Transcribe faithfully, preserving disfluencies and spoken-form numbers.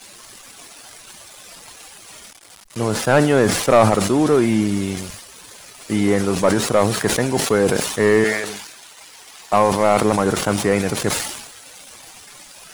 No, este año es trabajar duro y, y en los varios trabajos que tengo poder eh, ahorrar la mayor cantidad de dinero que